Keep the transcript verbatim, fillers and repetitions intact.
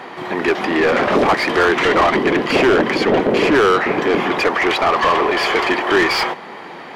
and get the uh, epoxy barrier coat on and get it cured, because it won't cure if the temperature is not above at least fifty degrees.